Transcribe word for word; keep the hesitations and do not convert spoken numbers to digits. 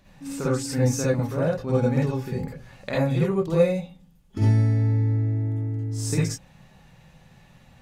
third string second fret with the middle finger. And here we play six,